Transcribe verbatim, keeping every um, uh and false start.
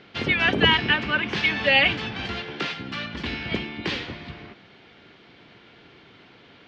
See us at Athletics Cube Day.